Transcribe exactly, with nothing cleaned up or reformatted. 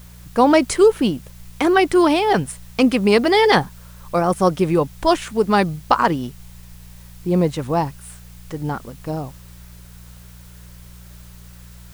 Go on my two feet and my two hands and give me a banana, or else I'll give you a push with my body." The image of wax did not let go.